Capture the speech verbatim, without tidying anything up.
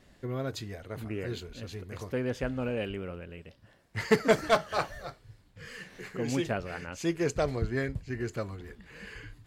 Que me van a chillar, Rafa. Bien, eso es, así, estoy, mejor. Estoy deseando leer el libro de Leire. Con sí, muchas ganas. Sí que estamos bien, sí que estamos bien.